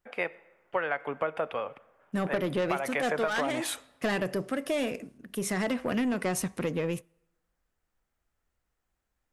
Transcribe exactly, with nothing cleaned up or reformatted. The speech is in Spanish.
que es por la culpa del tatuador. No, pero yo he visto tatuajes. Claro, tú porque quizás eres bueno en lo que haces, pero yo he visto